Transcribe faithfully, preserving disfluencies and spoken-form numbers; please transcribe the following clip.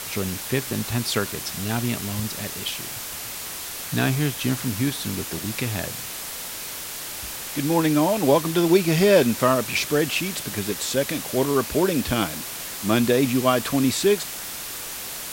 joining Fifth and Tenth Circuits, Navient loans at issue. Now here's Jim from Houston with the week ahead. Good morning all, and welcome to the week ahead, and fire up your spreadsheets because it's second quarter reporting time. Monday, July twenty-sixth,